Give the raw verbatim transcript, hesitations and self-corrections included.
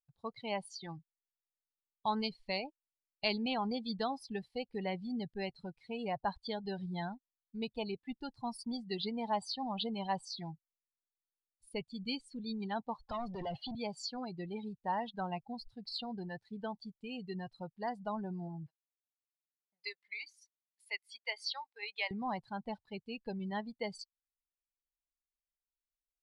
procréation. En effet, elle met en évidence le fait que la vie ne peut être créée à partir de rien, mais qu'elle est plutôt transmise de génération en génération. Cette idée souligne l'importance de la filiation et de l'héritage dans la construction de notre identité et de notre place dans le monde. De plus, cette citation peut également être interprétée comme une invitation